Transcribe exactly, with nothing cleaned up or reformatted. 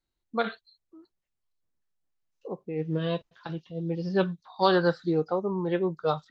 but okay, मैं खाली time में जैसे जब बहुत ज्यादा फ्री होता हूँ तो मेरे को ग्राफिक